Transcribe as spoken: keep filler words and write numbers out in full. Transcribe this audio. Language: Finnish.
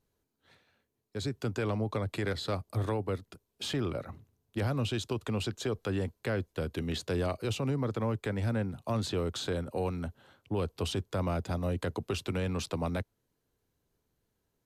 Ja sitten teillä on mukana kirjassa Robert Shiller. Ja hän on siis tutkinut sit sijoittajien käyttäytymistä. Ja jos on ymmärtänyt oikein, niin hänen ansioikseen on luettu sitten tämä, että hän on ikään kuin pystynyt ennustamaan nä-